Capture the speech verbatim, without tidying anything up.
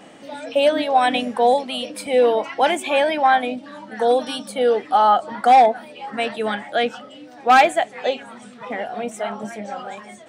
Haley wanting Goldie to. What is Haley wanting Goldie to uh, golf make you want? Like, why is that? Like, here, let me explain this differently.